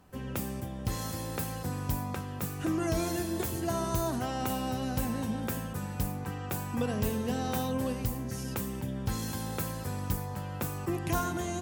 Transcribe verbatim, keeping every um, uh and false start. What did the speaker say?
I'm learning to fly, but I ain't got wings. I'm coming.